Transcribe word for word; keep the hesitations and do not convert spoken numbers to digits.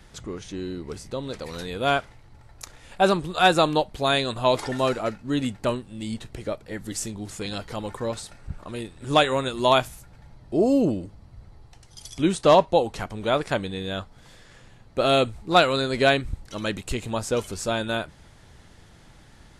Squirrelshoe, Wasted Dominate, don't want any of that. As I'm, as I'm not playing on hardcore mode, I really don't need to pick up every single thing I come across. I mean, later on in life... Ooh! Blue Star bottle cap, I'm glad they came in here now. But uh, later on in the game, I may be kicking myself for saying that.